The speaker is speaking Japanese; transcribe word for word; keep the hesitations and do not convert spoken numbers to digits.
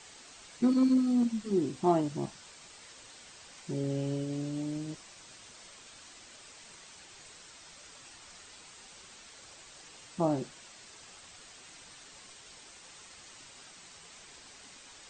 うーん、はいはい。へえ。はい。